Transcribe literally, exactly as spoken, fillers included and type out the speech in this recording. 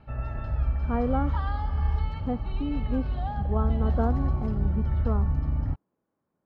Kailash, Kashi Vishwanathan and Vitra.